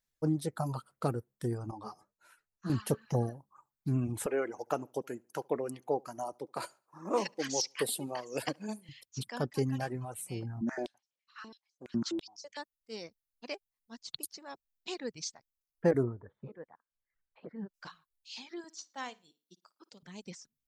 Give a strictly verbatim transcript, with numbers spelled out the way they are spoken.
にじかんがかかるっていうのが、うん、ちょっと、うん、それより他のことところに行こうかなとか思ってしまうきっかけになりますよね。はい。マチュピチュだって、あれマチュピチュはペルーでしたっけ？ペルーです。ペルーだ。ペルーか。ペルー自体に行くことないです